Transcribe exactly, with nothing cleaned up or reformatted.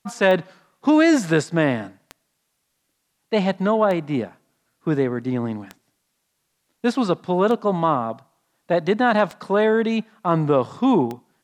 said, "Who is this man?" They had no idea who they were dealing with. This was a political mob that did not have clarity on the who